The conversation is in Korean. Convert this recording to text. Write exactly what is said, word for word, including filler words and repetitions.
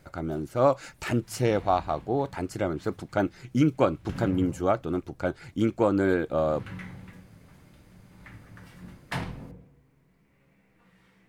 가면서 단체화하고 단체라면서 북한 인권, 북한 민주화 또는 북한 인권을 어,